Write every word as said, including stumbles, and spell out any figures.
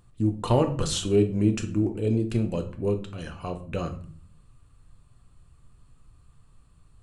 You can't persuade me to do anything but what I have done.